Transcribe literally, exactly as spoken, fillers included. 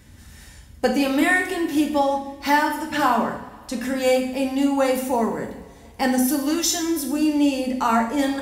But the American people have the power to create a new way forward, and the solutions we need are in